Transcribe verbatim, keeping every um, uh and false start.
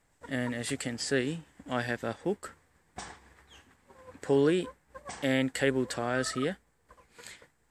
And as you can see, I have a hook, pulley and cable ties here.